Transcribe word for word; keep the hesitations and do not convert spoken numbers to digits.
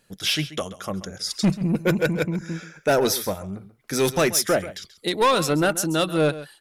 with the sheepdog contest. That was fun because it was played straight. It was, and that's another